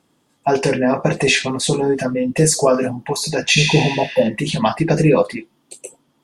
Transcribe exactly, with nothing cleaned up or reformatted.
Al torneo partecipano solitamente squadre composte da cinque combattenti chiamati Patrioti.